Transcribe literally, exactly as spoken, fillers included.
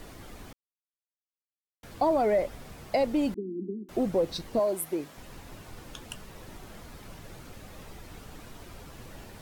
O nwere ebe ị ga-aga ụbọchị Tọzdee.